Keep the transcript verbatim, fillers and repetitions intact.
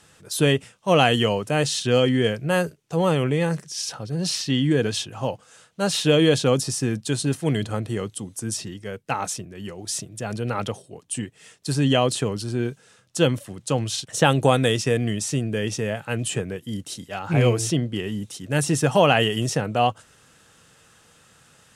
所以后来有在十二月，那同晚有恋爱好像是十一月的时候，那十二月的时候其实就是妇女团体有组织起一个大型的游行，这样就拿着火炬，就是要求就是政府重视相关的一些女性的一些安全的议题啊，还有性别议题、嗯、那其实后来也影响到